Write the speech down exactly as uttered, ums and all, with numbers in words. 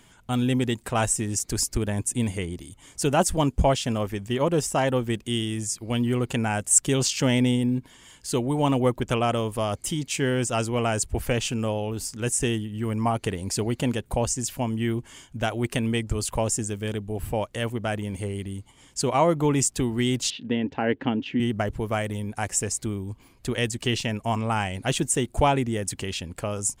unlimited classes to students in Haiti. So that's one portion of it. The other side of it is when you're looking at skills training. So we want to work with a lot of uh, teachers as well as professionals. Let's say you're in marketing. So we can get courses from you that we can make those courses available for everybody in Haiti. So our goal is to reach the entire country by providing access to, to education online. I should say quality education, because